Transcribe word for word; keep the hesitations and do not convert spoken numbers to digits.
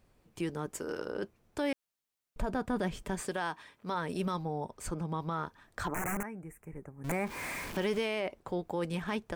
っていうのはずっとただただひたすら、まあ今もそのまま変わらないんですけれどもね。それで高校に入った